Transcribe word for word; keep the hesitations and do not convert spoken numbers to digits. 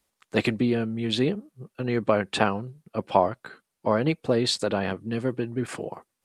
They can be a museum, a nearby town, a park, or any place that I have never been before.